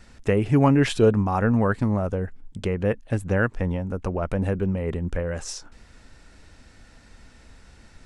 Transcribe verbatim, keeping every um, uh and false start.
They who understood modern work in leather gave it as their opinion that the weapon had been made in Paris.